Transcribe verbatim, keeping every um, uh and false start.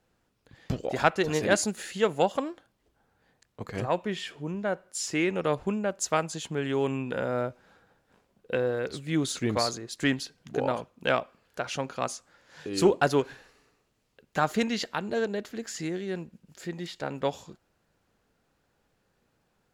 Boah, die hatte in den ersten vier Wochen, okay. glaube ich, hundertzehn oder hundertzwanzig Millionen äh, äh, Views Streams. quasi, Streams. Boah. Genau, ja, das ist schon krass. Ey. So, also, da finde ich andere Netflix-Serien, finde ich dann doch